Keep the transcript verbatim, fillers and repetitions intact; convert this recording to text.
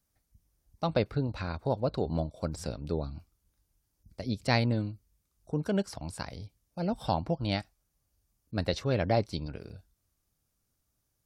ต้องไปพึ่งพาพวกวัตถุมงคลเสริมดวงแต่อีกใจหนึ่งคุณก็นึกสงสัยว่าแล้วของพวกนี้มันจะช่วยเราได้จริงหรือ